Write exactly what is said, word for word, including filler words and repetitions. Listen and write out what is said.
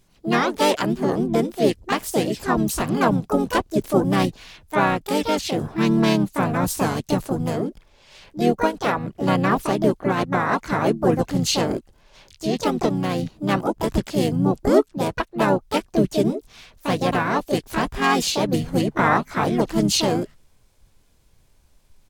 Nó gây ảnh hưởng đến việc bác sĩ không sẵn lòng cung cấp dịch vụ này và gây ra sự hoang mang và lo sợ cho phụ nữ. Điều quan trọng là nó phải được loại bỏ khỏi bộ luật hình sự. Chỉ trong tuần này, Nam Úc đã thực hiện một bước để bắt đầu các tu chính, và do đó việc phá thai sẽ bị hủy bỏ khỏi luật hình sự.